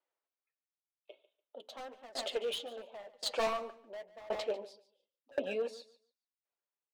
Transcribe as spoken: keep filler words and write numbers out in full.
The town has traditionally had strong netball teams, the Utes,